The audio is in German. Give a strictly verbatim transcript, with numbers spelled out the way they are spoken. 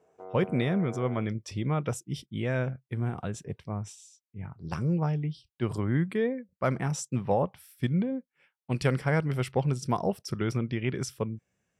Heute nähern wir uns aber mal einem Thema, das ich eher immer als etwas ja, langweilig, dröge beim ersten Wort finde. Und Tian Kai hat mir versprochen, das jetzt mal aufzulösen. Und die Rede ist von